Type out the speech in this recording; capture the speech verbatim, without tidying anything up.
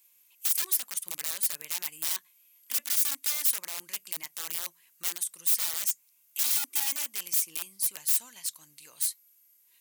Estamos acostumbrados a ver a María representada sobre un reclinatorio, manos cruzadas, en la intimidad del silencio a solas con Dios.